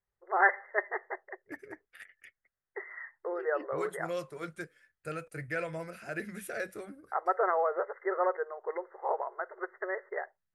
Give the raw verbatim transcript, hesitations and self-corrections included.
قول يلا، ما قول قلتش يلا. مراته، قلت تلات رجاله معاهم الحريم بتاعتهم. عامة هو ده تفكير غلط لأنهم كلهم صحاب عامة، بس ماشي يعني.